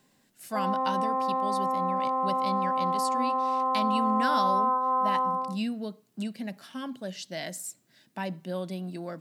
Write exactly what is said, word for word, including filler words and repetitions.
from other people's within your within your industry, and you know that you will you can accomplish this by building your